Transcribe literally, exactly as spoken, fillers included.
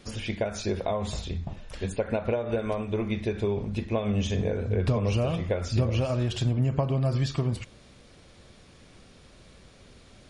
Nostryfikację w Austrii. Więc tak naprawdę mam drugi tytuł, dyplom inżynier po nostryfikacji. Dobrze, ale jeszcze nie, nie padło nazwisko, więc